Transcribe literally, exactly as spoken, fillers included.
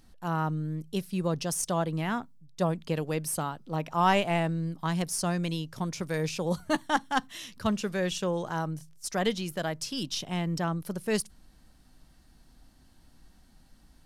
um, if you are just starting out, don't get a website. Like I am, I have so many controversial, controversial um, strategies that I teach. And um, for the first